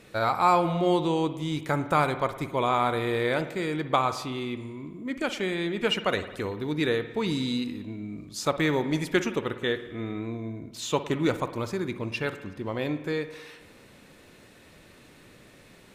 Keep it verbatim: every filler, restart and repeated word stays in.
Ha un modo di cantare particolare, anche le basi mi piace, mi piace parecchio, devo dire. Poi mh, sapevo, mi è dispiaciuto perché mh, so che lui ha fatto una serie di concerti ultimamente